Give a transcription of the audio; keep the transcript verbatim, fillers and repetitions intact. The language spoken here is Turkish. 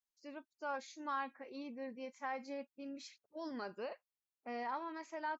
da şu marka iyidir diye tercih ettiğim bir şey olmadı. Ee, ama mesela